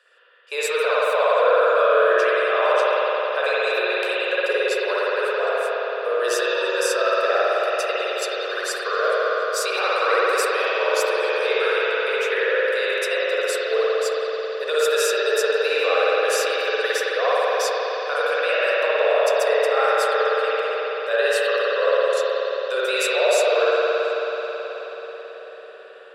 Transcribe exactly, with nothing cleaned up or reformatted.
He is without father or mother or genealogy, having neither beginning of days nor end of life, but resembling the Son of God, he continues a priest forever. See how great this man was, to whom Abraham the patriarch gave a tenth of the spoils. And those descendants of Levi who received the priestly office have a commandment in the law to take tithes from the people, that is, from the brothers, though these also are